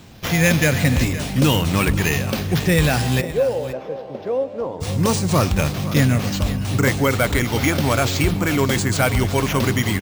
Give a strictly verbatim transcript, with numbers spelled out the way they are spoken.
Presidente argentino. No, no le crea. ¿Usted las leyó? ¿Las escuchó? No. No hace falta. Tiene razón. Recuerda que el gobierno hará siempre lo necesario por sobrevivir.